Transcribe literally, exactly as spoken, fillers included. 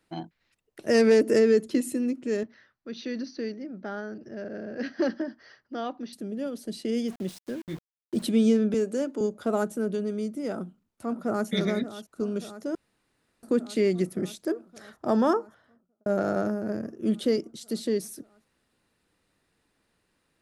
Ha. Evet, evet, kesinlikle. O şöyle söyleyeyim, ben eee, ne yapmıştım biliyor musun? Şeye gitmiştim. iki bin yirmi birde bu karantina dönemiydi ya. Tam Hı karantinadan hı. çıkılmıştı. Koçi'ye gitmiştim. Ama eee, ülke işte şey